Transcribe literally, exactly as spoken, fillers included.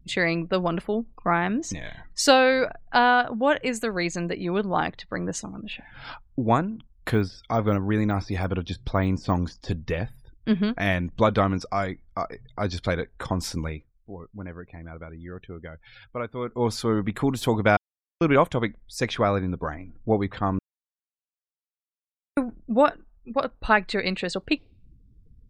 featuring the wonderful Grimes. Yeah. So uh, what is the reason that you would like to bring this song on the show? One, because I've got a really nasty habit of just playing songs to death. Mm-hmm. And Blood Diamonds, I, I, I just played it constantly whenever it came out about a year or two ago. But I thought also it would be cool to talk about a little bit off topic, sexuality in the brain, what we've come. What what piqued your interest or piqued